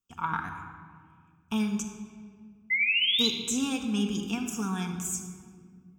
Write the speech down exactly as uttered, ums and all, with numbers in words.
are. And it did maybe influence